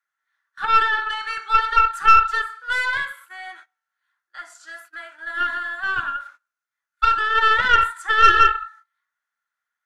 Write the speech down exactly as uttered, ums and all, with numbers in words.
Hold up, baby boy, don't talk, just listen. Let's just make love for the last time.